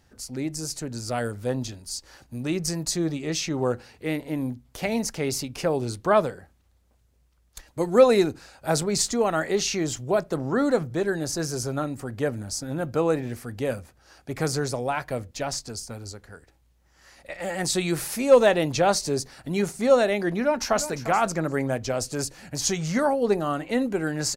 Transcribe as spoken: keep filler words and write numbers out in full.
It leads us to a desire of vengeance. It leads into the issue where, in, in Cain's case, he killed his brother. But really, as we stew on our issues, what the root of bitterness is, is an unforgiveness, an inability to forgive, because there's a lack of justice that has occurred. And so you feel that injustice, and you feel that anger, and you don't trust don't that trust God's going to bring that justice, and so you're holding on in bitterness,